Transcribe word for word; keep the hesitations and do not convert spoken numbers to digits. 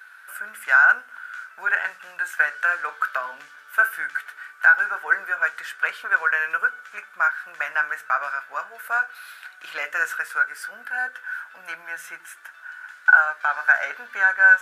fünf Jahren wurde ein bundesweiter Lockdown verfügt. Darüber wollen wir heute sprechen. Wir wollen einen Rückblick machen. Mein Name ist Barbara Rohrhofer. Ich leite das Ressort Gesundheit und neben mir sitzt äh, Barbara Eidenberger.